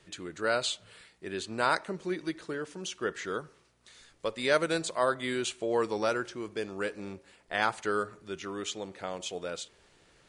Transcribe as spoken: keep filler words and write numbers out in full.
to address. It is not completely clear from Scripture, but the evidence argues for the letter to have been written after the Jerusalem Council. That's